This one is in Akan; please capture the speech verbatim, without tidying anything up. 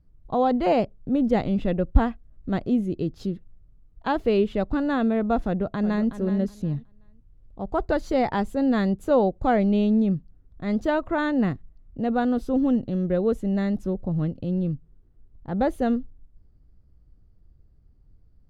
Ɔwɔ dɛ migya nhwɛdo pa ma Easy ekyir. Afei hwɛ kwan a mereba fa do anantew na sua. Ɔkɔtɔ hyɛ ase nantew kɔr n'enyim. Ankyɛ koraa na ne ba no so hun mbrɛ wosi nantew kɔ hɔn enyim. Abɛsɛm